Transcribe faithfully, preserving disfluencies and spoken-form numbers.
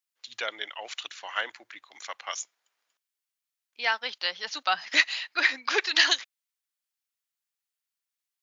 die dann den Auftritt vor Heimpublikum verpassen. Ja, richtig. Ja, super. Gute Nachricht.